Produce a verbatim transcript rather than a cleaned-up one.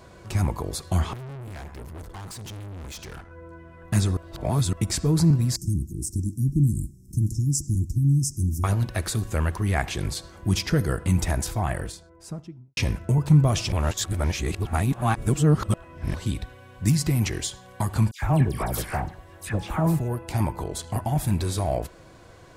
chemicals are highly reactive with oxygen and moisture. As a result, exposing these chemicals to the open air can cause spontaneous and violent exothermic reactions, which trigger intense fires. Such ignition or combustion heat. These dangers are compounded by the fact that powerful chemicals are often dissolved